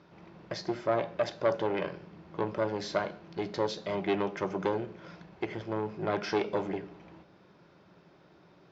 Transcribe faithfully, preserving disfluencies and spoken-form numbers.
Astified expectorant compensate liters and ginotrophon, echinonitrate olive.